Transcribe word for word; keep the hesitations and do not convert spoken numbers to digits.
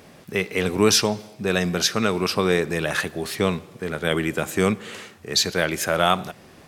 eh, el grueso de la inversión, el grueso de, de la ejecución de la rehabilitación eh, se realizará